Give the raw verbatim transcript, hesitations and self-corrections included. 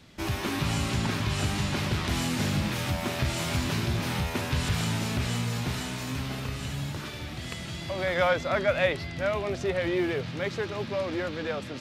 Okay guys, I got eight. Now I want to see how you do. Make sure to upload your videos to